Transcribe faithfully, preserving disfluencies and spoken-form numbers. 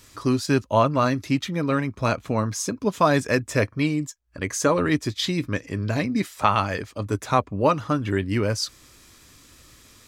inclusive online teaching and learning platform simplifies EdTech needs and accelerates achievement in ninety-five of the top one hundred U S